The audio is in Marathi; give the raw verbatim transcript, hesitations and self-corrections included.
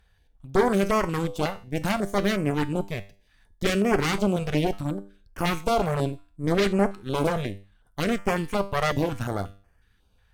दोन हजार नऊच्या विधानसभा निवडणुकीत त्यांनी राजमुंद्री येथून खासदार म्हणून निवडणूक लढवली आणि त्यांचा पराभव झाला.